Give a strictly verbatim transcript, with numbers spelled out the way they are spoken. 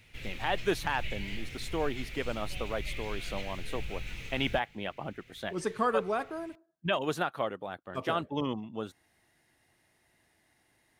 Had this happened, is the story he's given us the right story, so on and so forth. And he backed me up one hundred percent. Was it Carter but, Blackburn? No, it was not Carter Blackburn. Okay. John Bloom was